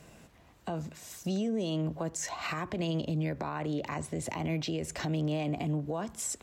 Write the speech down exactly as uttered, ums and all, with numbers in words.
of feeling what's happening in your body as this energy is coming in and what's